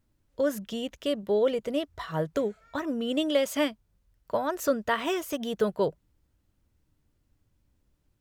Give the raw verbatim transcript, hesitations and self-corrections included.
उस गीत के बोल इतने फालतू और मीनिंगलेस हैं। कौन सुनता है ऐसे गीतों को?